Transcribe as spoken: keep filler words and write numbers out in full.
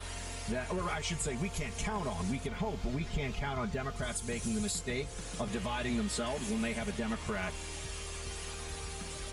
that, or I should say, we can't count on. We can hope, but we can't count on Democrats making the mistake of dividing themselves when they have a Democrat